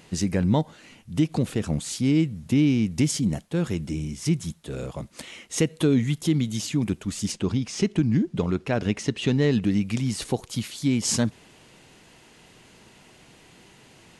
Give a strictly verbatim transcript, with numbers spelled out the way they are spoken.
mais également des conférenciers, des dessinateurs et des éditeurs. Cette huitième édition de Tous Historiques s'est tenue dans le cadre exceptionnel de l'église fortifiée Saint